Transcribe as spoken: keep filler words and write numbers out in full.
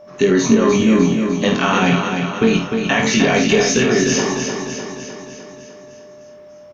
There is no you and I. Wait, actually, I guess there is.